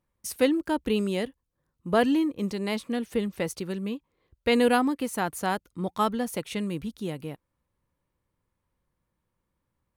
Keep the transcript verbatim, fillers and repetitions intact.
اس film کا premiere Berlin international film festival میں panorama کے ساتھ ساتھ مقابلہ سیکشن میں بھی کیا گیا۔